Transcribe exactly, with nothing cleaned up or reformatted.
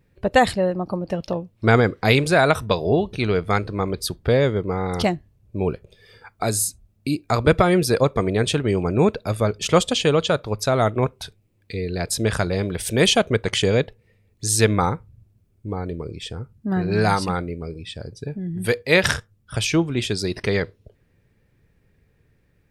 פתח למקום יותר טוב. מהמם. האם זה היה לך ברור? כאילו הבנת מה מצופה ומה... כן. מעולה. אז הרבה פעמים זה עוד פעם עניין של מיומנות, אבל שלושת השאלות שאת רוצה לענות אה, לעצמך עליהם לפני שאת מתקשרת, זה מה? מה אני מרגישה? מה אני למה מרגישה? אני מרגישה את זה? Mm-hmm. ואיך חשוב לי שזה יתקיים?